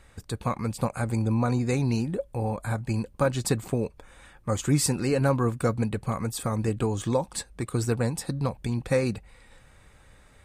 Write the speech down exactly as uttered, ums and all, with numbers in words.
with departments not having the money they need or have been budgeted for. Most recently, a number of government departments found their doors locked because the rent had not been paid.